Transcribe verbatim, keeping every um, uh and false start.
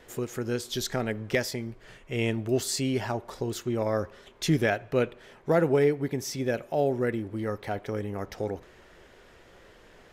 foot for this, just kind of guessing, and we'll see how close we are to that. But right away, we can see that already we are calculating our total.